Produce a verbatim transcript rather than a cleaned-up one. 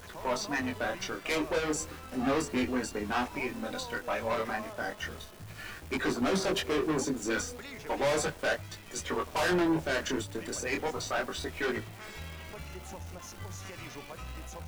cross-manufacturer gateways, and those gateways may not be administered by auto manufacturers. Because no such gateways exist, the law's effect is to require manufacturers to disable the cybersecurity